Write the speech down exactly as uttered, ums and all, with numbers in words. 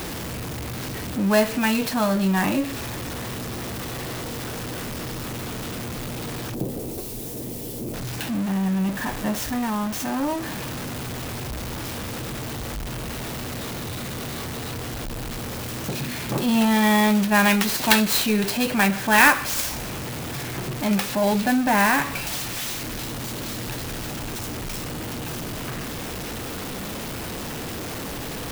with my utility knife. And then I'm going to cut this one also. And then I'm just going to take my flaps and fold them back.